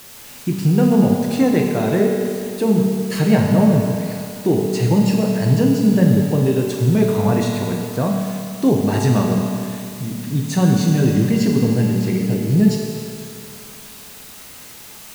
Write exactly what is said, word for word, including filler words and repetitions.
이 분담금은 어떻게 해야 될까를 좀 답이 안 나오는 거예요. 또 재건축은 안전진단 요건들도 정말 강화를 시켜버렸죠. 또 마지막으로 이천이십 년도 유리지 부동산 정책에서 이 년치